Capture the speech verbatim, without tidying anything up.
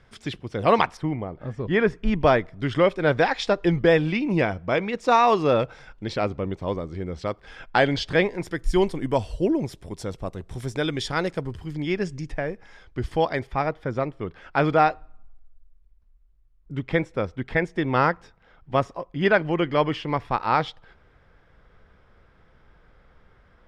fünfzig Prozent. Hör doch mal zu, Mann. So. Jedes E-Bike durchläuft in der Werkstatt in Berlin hier, bei mir zu Hause, nicht also bei mir zu Hause, also hier in der Stadt, einen strengen Inspektions- und Überholungsprozess, Patrick. Professionelle Mechaniker beprüfen jedes Detail, bevor ein Fahrrad versandt wird. Also da, du kennst das, du kennst den Markt, was, jeder wurde, glaube ich, schon mal verarscht.